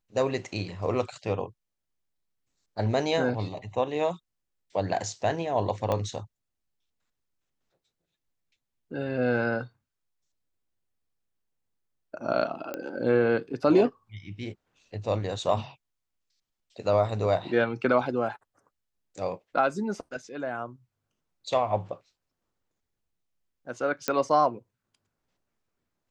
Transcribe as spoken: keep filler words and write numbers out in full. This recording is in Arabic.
دولة ايه؟ هقول لك اختيارات: ألمانيا ماشي. ولا إيطاليا ولا أسبانيا ولا فرنسا؟ آه آه آه إيطاليا. دي إيطاليا صح. كده واحد واحد. جامد كده، واحد واحد. اه. عايزين نسأل أسئلة يا عم. صعب بقى. أسألك أسئلة صعبة.